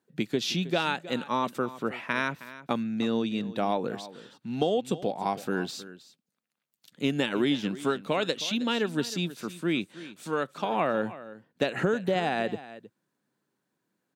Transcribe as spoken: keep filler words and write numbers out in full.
because she got an offer for half a million dollars, multiple offers in that region for a car that she might have received for free, for a car that her dad